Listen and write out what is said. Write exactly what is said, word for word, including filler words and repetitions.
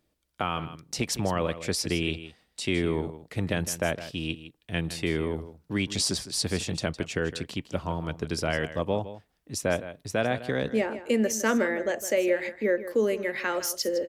um, takes more electricity to condense that heat and to reach a su- sufficient temperature to keep the home at the desired level. Is that is that accurate? Yeah. In the summer, let's say you're you're cooling your house to